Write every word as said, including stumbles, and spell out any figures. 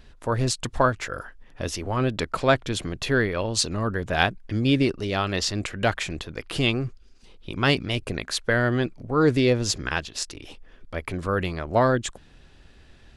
for his departure, as he wanted to collect his materials in order that, immediately on his introduction to the king, he might make an experiment worthy of his majesty by converting a large